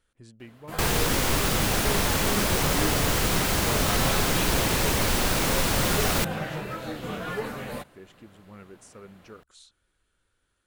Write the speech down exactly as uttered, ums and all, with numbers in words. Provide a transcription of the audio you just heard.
His big one. Fish gives one of its sudden jerks.